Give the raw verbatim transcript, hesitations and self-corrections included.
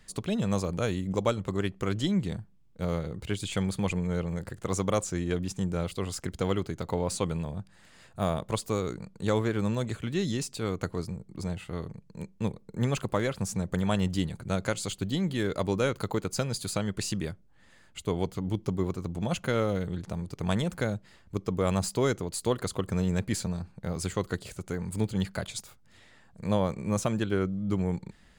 Вступление назад, да, и глобально поговорить про деньги, э, прежде чем мы сможем, наверное, как-то разобраться и объяснить, да, что же с криптовалютой такого особенного. А, просто я уверен, у многих людей есть такое, знаешь, ну, немножко поверхностное понимание денег, да, кажется, что деньги обладают какой-то ценностью сами по себе, что вот будто бы вот эта бумажка или там вот эта монетка, будто бы она стоит вот столько, сколько на ней написано, за счет каких-то там внутренних качеств. Но на самом деле, думаю,